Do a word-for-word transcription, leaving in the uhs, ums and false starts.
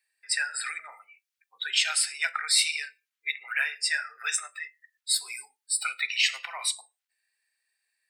зруйновані у той час, як Росія відмовляється визнати свою стратегічну поразку.